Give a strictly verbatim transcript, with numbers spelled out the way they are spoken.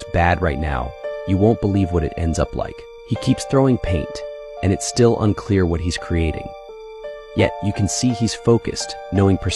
bad right now. You won't believe what it ends up like. He keeps throwing paint, and it's still unclear what he's creating. Yet you can see he's focused, knowing precisely